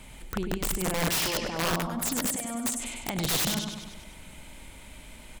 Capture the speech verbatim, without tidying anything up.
Previously there were short vowel consonant sounds and additional